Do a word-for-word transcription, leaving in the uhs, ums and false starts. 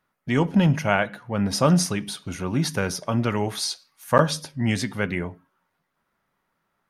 The opening track "When the Sun Sleeps" was released as Under Oath's first music video.